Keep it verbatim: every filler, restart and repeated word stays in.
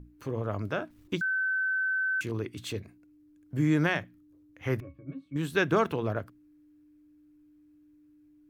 programda iki yılı için büyüme hedefimiz yüzde dört olarak